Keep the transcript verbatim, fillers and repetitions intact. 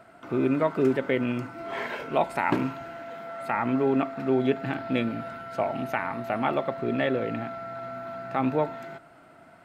พื้นก็คือจะเป็นล็อกสามสามรูรูยึดฮะหนึ่งสองสามสามารถล็อกกับพื้นได้เลยนะฮะทำพวก